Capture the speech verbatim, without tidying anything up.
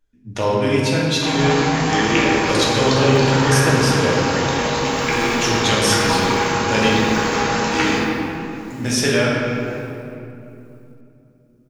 Dalga geçermiş gibi e, açıklamalar yapılması da mesela e, çok can sıkıcı. Hani e, mesela